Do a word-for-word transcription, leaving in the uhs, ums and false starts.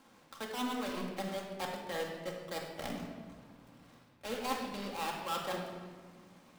Click on the link in this episode's description. A F B S welcomes